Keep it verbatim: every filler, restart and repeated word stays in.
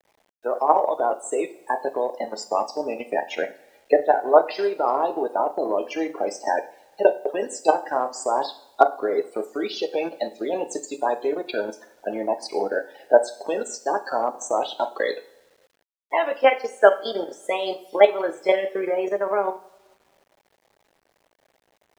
They're all about safe, ethical, and responsible manufacturing. Get that luxury vibe without the luxury price tag. Hit up quince.com slash upgrade for free shipping and three hundred sixty-five day returns on your next order. That's quince.com slash upgrade. Ever catch yourself eating the same flavorless dinner three days in a row?